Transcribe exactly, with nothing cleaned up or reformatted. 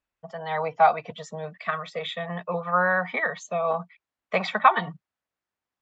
in there, we thought we could just move the conversation over here. So thanks for coming.